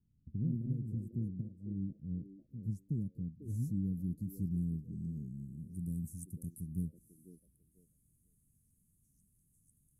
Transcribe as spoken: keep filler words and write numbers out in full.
Nie wydaje mi się, że to jest bardziej, że ty jako C E O wielkiej firmy, wydaje mi się, że to tak jakby